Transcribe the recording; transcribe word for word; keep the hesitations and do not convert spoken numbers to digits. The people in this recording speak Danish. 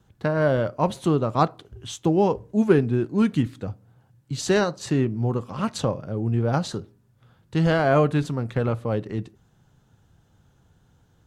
der opstod der ret store uventede udgifter, især til moderator af universet. Det her er jo det, som man kalder for et, et